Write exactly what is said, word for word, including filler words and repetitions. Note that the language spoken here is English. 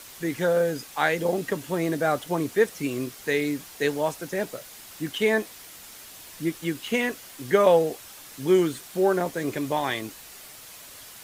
because I don't complain about twenty fifteen. They they lost to Tampa. You can't you you can't go lose four nothing combined